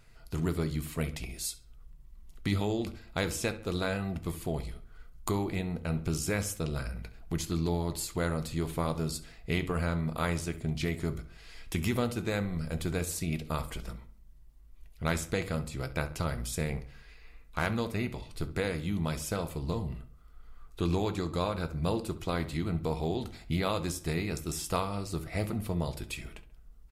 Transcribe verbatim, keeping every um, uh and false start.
the river Euphrates. Behold, I have set the land before you. Go in and possess the land, which the Lord sware unto your fathers, Abraham, Isaac, and Jacob, to give unto them and to their seed after them. And I spake unto you at that time, saying, I am not able to bear you myself alone. The Lord your God hath multiplied you, and behold, ye are this day as the stars of heaven for multitude.